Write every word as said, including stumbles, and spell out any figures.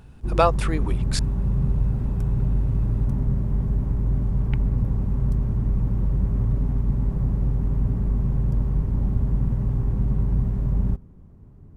About three weeks.